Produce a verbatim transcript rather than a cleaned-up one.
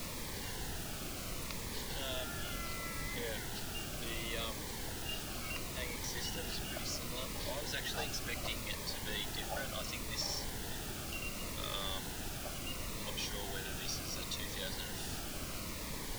Um, yeah, the um, hanging system is pretty similar. I was actually expecting it to be different. I think this, um, I'm not sure whether this is a two thousand